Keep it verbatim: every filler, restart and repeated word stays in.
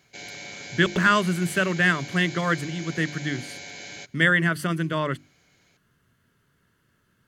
Build houses and settle down. Plant gardens and eat what they produce. Marry and have sons and daughters.